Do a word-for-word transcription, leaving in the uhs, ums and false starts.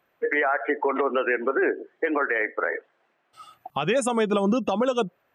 ஆட்சி கொண்டு வந்தது என்பது எங்களுடைய அபிப்பிராயம். அதே சமயத்துல வந்து தமிழக